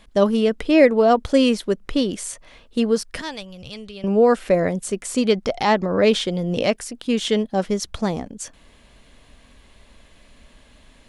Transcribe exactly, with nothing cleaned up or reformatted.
Though he appeared well pleased with peace, he was cunning in Indian warfare and succeeded to admiration in the execution of his plans.